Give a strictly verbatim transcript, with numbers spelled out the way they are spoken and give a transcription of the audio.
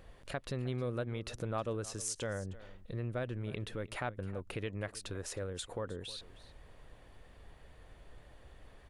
Captain Nemo led me to the Nautilus's stern and invited me into a cabin located next to the sailors' quarters.